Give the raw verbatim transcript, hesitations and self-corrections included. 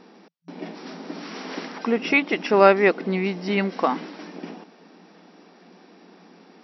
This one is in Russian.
включите человек невидимка